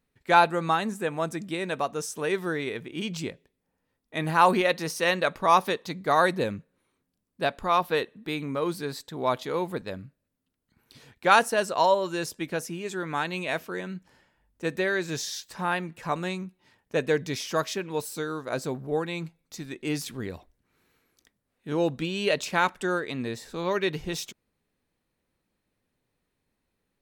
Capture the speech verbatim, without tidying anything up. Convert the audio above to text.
God reminds them once again about the slavery of Egypt and how he had to send a prophet to guard them, that prophet being Moses to watch over them. God says all of this because he is reminding Ephraim that there is a time coming that their destruction will serve as a warning to the Israel. It will be a chapter in the sordid history